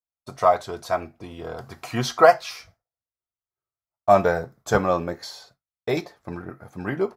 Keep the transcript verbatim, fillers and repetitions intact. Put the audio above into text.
to try to attempt the uh, the Q scratch on the Terminal Mix eight from from Reloop.